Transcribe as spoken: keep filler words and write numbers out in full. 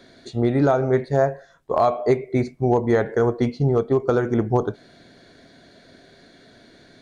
कश्मीरी लाल मिर्च है तो आप एक टीस्पून वो भी ऐड करें, वो तीखी नहीं होती, वो कलर के लिए बहुत